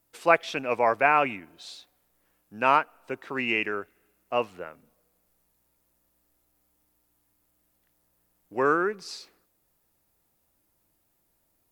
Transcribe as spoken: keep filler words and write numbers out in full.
reflection of our values, not the creator of them. Words